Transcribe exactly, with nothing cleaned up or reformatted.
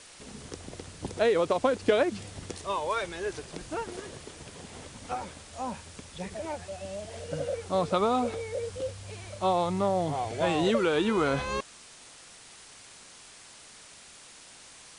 Hey, on va t'en faire, es-tu correct? Ah oh ouais, mais là, t'as-tu vu ça? Ah, ah, Jacob! Oh, ça va? Oh non! Oh, wow. Hey, il est où là? Il est où?